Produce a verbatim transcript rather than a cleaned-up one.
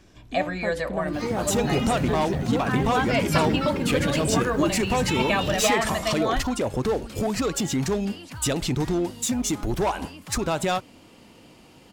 Every year they're ornamental. 千果大礼包一百零八元一包，全场商品五折八折，现场还有抽奖活动火热进行中，奖品多多，惊喜不断，祝大家